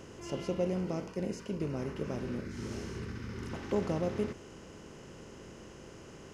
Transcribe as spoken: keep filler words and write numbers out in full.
सबसे पहले हम बात करें इसकी बीमारी के बारे में, तो गावा पित्त